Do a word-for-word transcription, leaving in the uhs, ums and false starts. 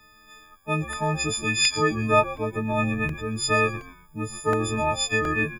Unconsciously straightened up like a monument and said, with frozen austerity,